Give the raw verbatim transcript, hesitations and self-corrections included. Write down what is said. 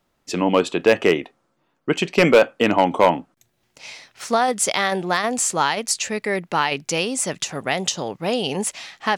in almost a decade. Richard Kimber in Hong Kong. Floods and landslides triggered by days of torrential rains have